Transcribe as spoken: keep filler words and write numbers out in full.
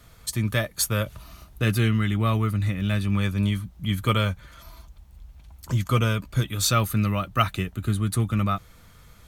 interesting decks that they're doing really well with and hitting legend with, and you've you've got to you've got to put yourself in the right bracket, because we're talking about